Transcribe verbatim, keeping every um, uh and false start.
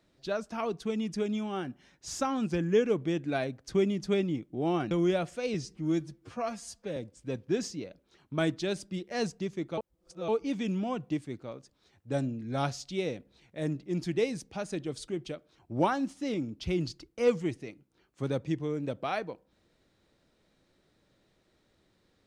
Just how twenty twenty-one sounds a little bit like twenty twenty-one. So we are faced with prospects that this year might just be as difficult or even more difficult than last year. And in today's passage of scripture, one thing changed everything for the people in the Bible.